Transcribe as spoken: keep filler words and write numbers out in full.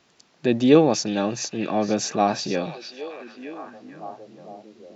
the deal was announced in August last year